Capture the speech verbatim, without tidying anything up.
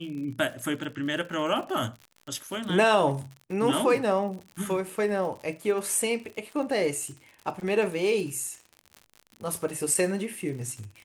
Foi pra primeira pra Europa? Acho que foi, né? Não, não, não? foi não. Foi, foi não. É que eu sempre... É que acontece. A primeira vez... Nossa, pareceu cena de filme, assim.